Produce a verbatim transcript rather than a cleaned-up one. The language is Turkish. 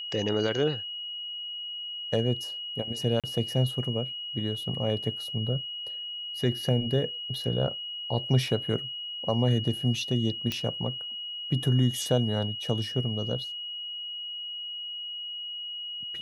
Denemelerde mi? Evet. Ya mesela seksen soru var biliyorsun A Y T kısmında. seksende mesela altmış yapıyorum. Ama hedefim işte yetmiş yapmak. Bir türlü yükselmiyor yani çalışıyorum da ders.